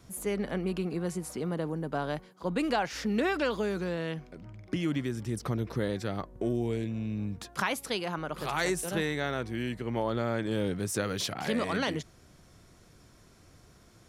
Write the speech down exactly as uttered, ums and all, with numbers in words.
Und mir gegenüber sitzt wie immer der wunderbare Robinga Schnögelrögel. Biodiversitäts-Content-Creator und... Preisträger haben wir doch jetzt Preisträger, gesagt, natürlich, Grimme Online, ihr wisst ja Bescheid. Grimme Online ist...